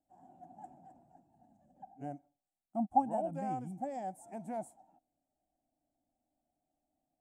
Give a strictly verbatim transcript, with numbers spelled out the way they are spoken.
Then don't point that at me. Roll down his pants and just